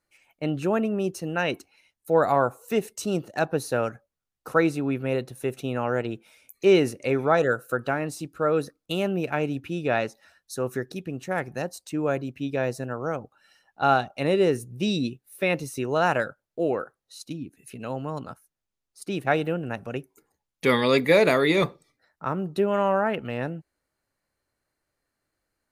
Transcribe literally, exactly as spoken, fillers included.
And joining me tonight for our fifteenth episode, crazy we've made it to fifteen already, is a writer for Dynasty Pros and the I D P Guys. So if you're keeping track, that's two I D P guys in a row. Uh, and it is the Fantasy Ladder, or Steve, if you know him well enough. Steve, how you doing tonight, buddy? Doing really good. How are you? I'm doing all right, man.